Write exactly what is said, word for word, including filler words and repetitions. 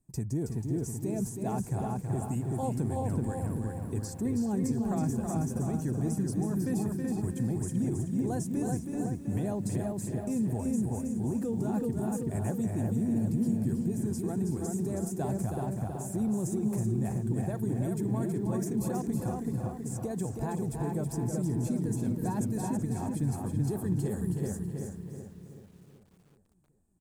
To do, to do. Stamps dot com is the ultimate no-brainer. It streamlines your process to make your business more efficient, which makes you less busy. Mail, invoice, legal documents, and everything you need to keep your business running with Stamps dot com. Seamlessly connect with every major marketplace and shopping cart. Schedule package pickups and see your cheapest and fastest shipping options from different carriers.